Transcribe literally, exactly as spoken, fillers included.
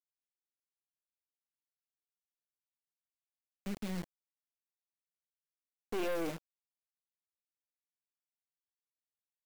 Ujú. Sí, obvio.